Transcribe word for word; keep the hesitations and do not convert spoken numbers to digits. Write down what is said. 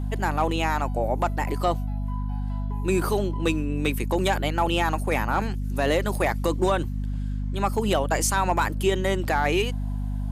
biết là Launia nó có bật lại được không. Mình không mình mình phải công nhận đấy, Launia nó khỏe lắm, về lết nó khỏe cực luôn. Nhưng mà không hiểu tại sao mà bạn kiên lên cái